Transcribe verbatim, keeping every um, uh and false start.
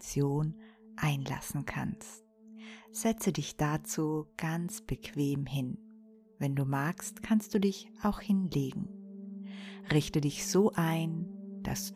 Meditation einlassen kannst. Setze dich dazu ganz bequem hin. Wenn du magst, kannst du dich auch hinlegen. Richte dich so ein, dass